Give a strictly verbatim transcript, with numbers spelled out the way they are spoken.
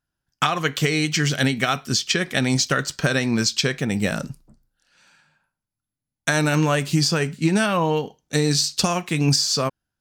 out of a cage, or, and he got this chick, and he starts petting this chicken again. And I'm like, he's like, you know, he's talking some